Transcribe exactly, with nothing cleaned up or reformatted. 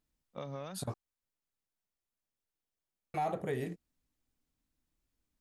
Aham. Só nada pra ele.